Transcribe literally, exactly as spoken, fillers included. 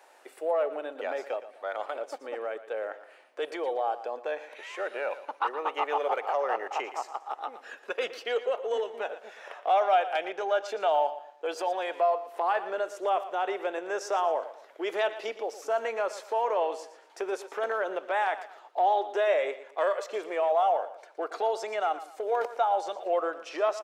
Before I went into yes. makeup. Right on. That's me right there. They do a lot, don't they? They sure do. They really gave you a little bit of color in your cheeks. Thank you, a little bit. All right, I need to let you know, there's only about five minutes left, not even in this hour. We've had people sending us photos to this printer in the back all day, or excuse me, all hour. We're closing in on four thousand ordered just